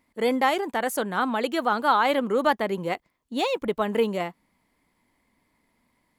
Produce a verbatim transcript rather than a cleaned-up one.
ரெண்டாயிரம் தர சொன்னா மளிகை வாங்க ஆயிரம் ரூபா தர்றீங்க, ஏன் இப்படி பண்றீங்க?